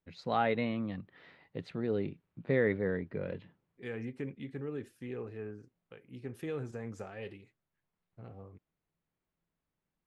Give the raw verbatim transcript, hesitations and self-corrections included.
You're sliding, and it's really very, very good. Yeah, you can you can really feel his you can feel his anxiety. Um,